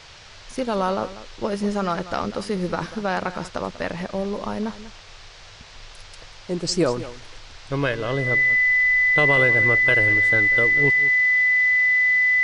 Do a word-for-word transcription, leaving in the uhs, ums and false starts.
Sillä lailla voisin sanoa, että on tosi hyvä, hyvä ja rakastava perhe ollut aina. Entäs Jouni? No meillä oli ihan tavallinen perhe, missä nyt